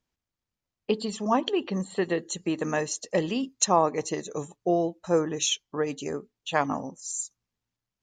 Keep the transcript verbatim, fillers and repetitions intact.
It is widely considered to be the most elite targeted of all Polish radio channels.